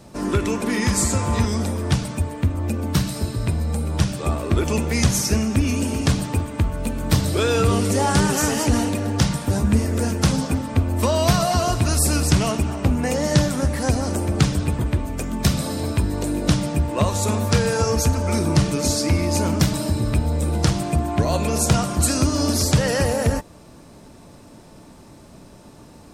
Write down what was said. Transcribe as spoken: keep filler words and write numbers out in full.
Little piece of you, a little piece in me will die. This is not a miracle, for this is not America. Blossom fails to bloom this season, promise not to stay.